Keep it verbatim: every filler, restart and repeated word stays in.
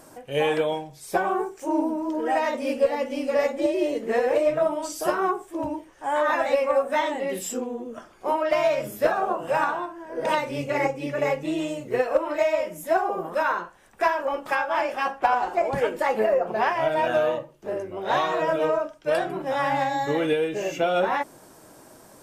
Et l'on s'en fout, la digue, la digue, la digue, et l'on s'en fout, avec vos vingt-deux-sous, on les aura, la digue, la digue, la digue, on les aura, car on ne travaillera pas. Bravo, bravo, bravo, tous les chats.